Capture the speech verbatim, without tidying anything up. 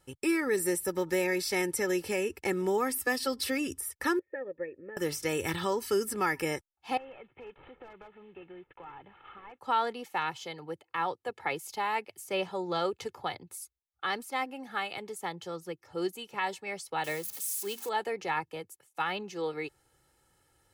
irresistible berry chantilly cake, and more special treats. Come celebrate Mother's Day at Whole Foods Market. Hey, it's Paige DeSorbo from Giggly Squad. High quality fashion without the price tag. Say hello to Quince. I'm snagging high-end essentials like cozy cashmere sweaters, sleek leather jackets, fine jewelry.